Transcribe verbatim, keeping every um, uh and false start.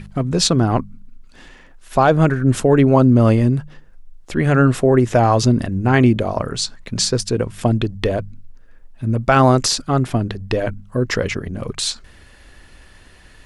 of this amount, five hundred forty-one million, three hundred forty thousand ninety dollars consisted of funded debt, and the balance unfunded debt or Treasury notes.